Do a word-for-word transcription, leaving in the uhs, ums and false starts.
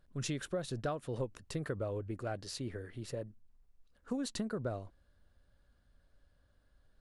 When she expressed a doubtful hope that Tinker Bell would be glad to see her, he said, "Who is Tinker Bell?"